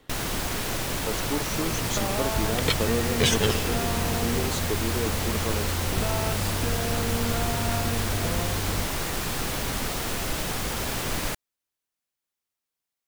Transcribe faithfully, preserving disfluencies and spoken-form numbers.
Els cursos s'impartiran per ordre de duració dels dies que dure el curs elegit.